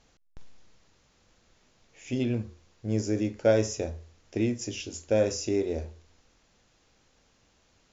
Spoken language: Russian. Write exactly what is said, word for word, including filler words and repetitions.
фильм не зарекайся тридцать шестая серия